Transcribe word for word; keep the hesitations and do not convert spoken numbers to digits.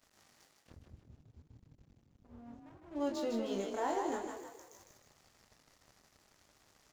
Лучший в мире, правильно?